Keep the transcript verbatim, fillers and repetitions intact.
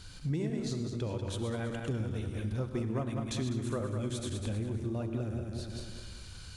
Mears and the dogs were out early and have been running to and fro most of the day with light loads.